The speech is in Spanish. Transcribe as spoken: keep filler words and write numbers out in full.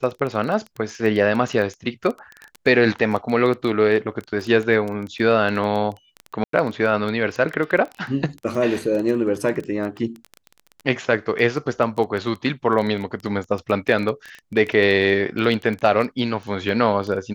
ciertas personas, pues sería demasiado estricto, pero el tema como lo que tú, lo, de- lo que tú decías de un ciudadano, ¿cómo era? Un ciudadano universal, creo que era. Ujú. Ajá, la ciudadanía universal que tenían aquí. Exacto, eso pues tampoco es útil por lo mismo que tú me estás planteando, de que lo intentaron y no funcionó, o sea,